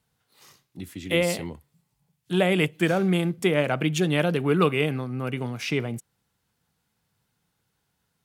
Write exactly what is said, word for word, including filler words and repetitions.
Difficilissimo. E lei letteralmente era prigioniera di quello che non, non riconosceva in